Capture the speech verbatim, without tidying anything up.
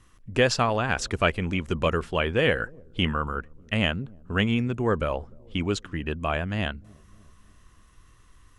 "Guess I'll ask if I can leave the butterfly there," he murmured, and, ringing the doorbell, he was greeted by a man.